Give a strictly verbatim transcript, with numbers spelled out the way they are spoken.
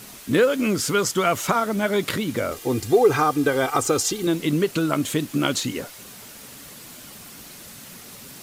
Nirgends wirst du erfahrenere Krieger und wohlhabendere Assassinen in Mittelland finden als hier.